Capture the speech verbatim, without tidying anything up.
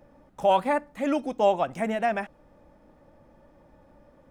ขอแค่ให้ลูกกูโตก่อนแค่นี้ได้ไหม